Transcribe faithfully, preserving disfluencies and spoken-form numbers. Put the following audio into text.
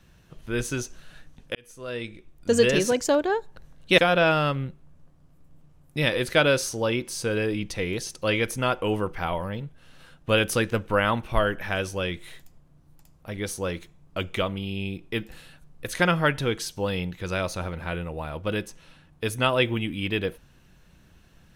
This is, it's like. Does it this, taste like soda? Yeah, it's got um. Yeah, it's got a slight soda-y taste. Like, it's not overpowering, but it's like the brown part has like, I guess like a gummy. It. It's kind of hard to explain because I also haven't had it in a while, but it's it's not like when you eat it, it